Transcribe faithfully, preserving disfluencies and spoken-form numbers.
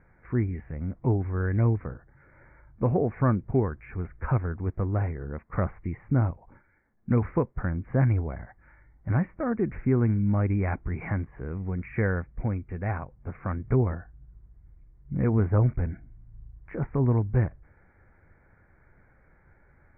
freezing over and over. The whole front porch was covered with a layer of crusty snow. No footprints anywhere, and I started feeling mighty apprehensive when Sheriff pointed out the front door. It was open, just a little bit.